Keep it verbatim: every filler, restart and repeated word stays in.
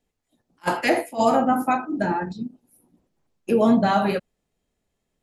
Até fora da faculdade, eu andava,